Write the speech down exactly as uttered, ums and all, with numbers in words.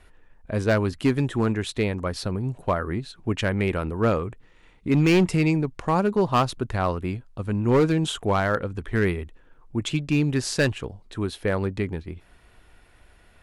as I was given to understand by some inquiries which I made on the road, in maintaining the prodigal hospitality of a northern squire of the period, which he deemed essential to his family dignity.